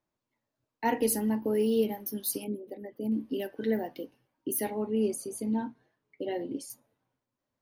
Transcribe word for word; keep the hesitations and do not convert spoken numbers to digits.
Hark esandakoei erantzun zien Interneten irakurle batek, Izargorri ezizena erabiliz.